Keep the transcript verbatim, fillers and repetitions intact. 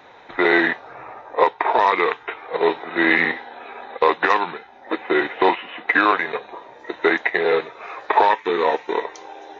a, a product of the uh, government with a Social Security number that they can profit off of.